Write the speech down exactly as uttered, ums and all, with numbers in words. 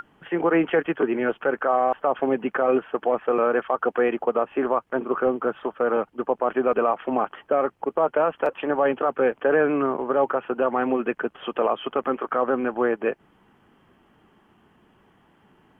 Singure incertitudini. Eu sper ca staful medical să poată să-l refacă pe Erico da Silva, pentru că încă suferă după partida de la fumat. Dar cu toate astea, cine va intra pe teren, vreau ca să dea mai mult decât o sută la sută, pentru că avem nevoie de